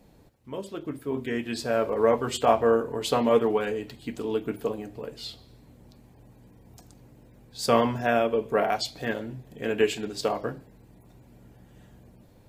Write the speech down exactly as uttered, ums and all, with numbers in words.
Most liquid fill gauges have a rubber stopper or some other way to keep the liquid filling in place. Some have a brass pin in addition to the stopper.